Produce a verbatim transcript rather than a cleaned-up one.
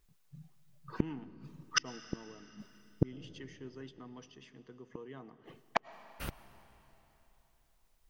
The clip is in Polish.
Hmm, chrząknąłem. Mieliście się zejść na moście świętego Floriana.